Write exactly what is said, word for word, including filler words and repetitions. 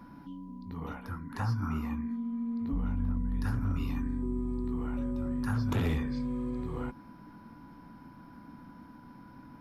Duerme tan bien, duerme tan bien, duerme tan bien.